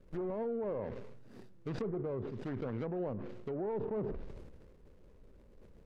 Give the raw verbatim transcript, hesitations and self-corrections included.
Your own world. Let's look at those three things. Number one, the world's perfect.